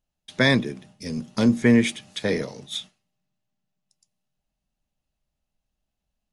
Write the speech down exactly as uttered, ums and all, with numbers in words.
expanded in Unfinished Tales.